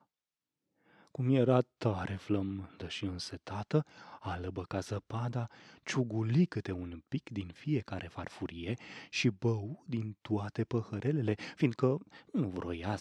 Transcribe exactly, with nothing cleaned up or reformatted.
Cum era tare flămândă și însetată, albă ca zăpada, ciuguli câte un pic din fiecare farfurie și bău din toate păhărelele, fiindcă nu vroia